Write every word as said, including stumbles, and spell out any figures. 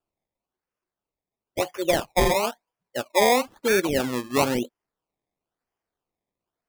After the whole, the whole stadium was running.